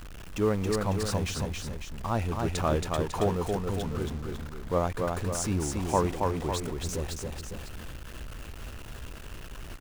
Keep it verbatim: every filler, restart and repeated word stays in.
During this conversation, I had retired to a corner of the prison room, where I could conceal the horrid anguish that possessed.